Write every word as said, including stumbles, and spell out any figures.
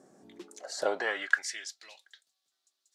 So there you can see it's blocked.